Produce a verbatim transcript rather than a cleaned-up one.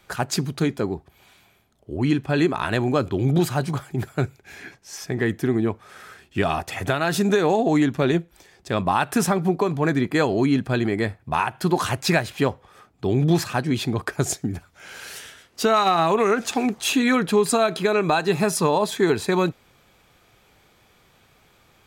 같이 붙어 있다고. 오일팔 님 아내분과 농부 사주가 아닌가 하는 생각이 드는군요. 이야, 대단하신데요, 오이일팔 님. 제가 마트 상품권 보내드릴게요. 오이일팔 님에게. 마트도 같이 가십시오. 농부 사주이신 것 같습니다. 자, 오늘 청취율 조사 기간을 맞이해서 수요일 세 번